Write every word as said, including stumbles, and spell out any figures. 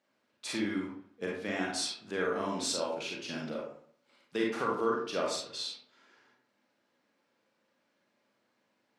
to advance their own selfish agenda. They pervert justice.